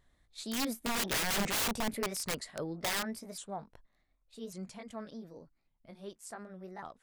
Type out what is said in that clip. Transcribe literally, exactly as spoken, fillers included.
She used them again and dragged him through the snake's hole down to the swamp. She is intent on evil, and hates someone we love.